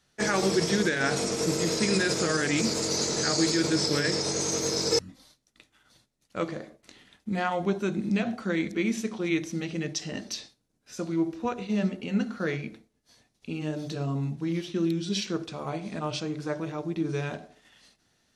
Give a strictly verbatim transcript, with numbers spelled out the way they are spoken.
How we would do that, if you've seen this already, how we do it this way. Okay, now with the neb crate, basically it's making a tent. So we will put him in the crate, and um, we usually use a strip tie, and I'll show you exactly how we do that.